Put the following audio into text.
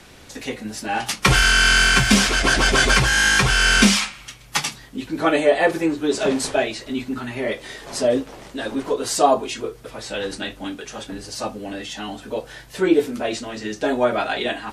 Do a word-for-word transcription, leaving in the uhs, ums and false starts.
the kick and the snare. You can kind of hear everything's with its own space, and you can kind of hear it. So, no, we've got the sub, which if I solo, there's no point, but trust me, there's a sub on one of those channels. We've got three different bass noises. Don't worry about that. You don't have